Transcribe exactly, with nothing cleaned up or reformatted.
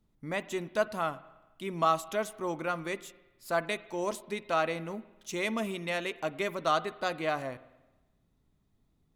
ਮੈਂ ਚਿੰਤਤ ਹਾਂ ਕਿ ਮਾਸਟਰਜ਼ ਪ੍ਰੋਗਰਾਮ ਵਿੱਚ ਸਾਡੇ ਕੋਰਸ ਦੀ ਤਾਰੇ ਨੂੰ ਛੇ ਮਹੀਨਿਆਂ ਲਈ ਅੱਗੇ ਵਧਾ ਦਿੱਤਾ ਗਿਆ ਹੈ।